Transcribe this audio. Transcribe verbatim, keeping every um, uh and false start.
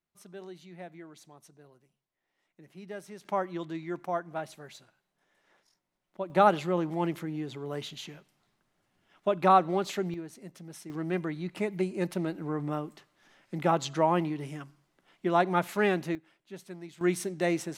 responsibilities, you have your responsibility. And if he does his part, you'll do your part and vice versa. What God is really wanting from you is a relationship. What God wants from you is intimacy. Remember, you can't be intimate and remote, and God's drawing you to him. You're like my friend who just in these recent days has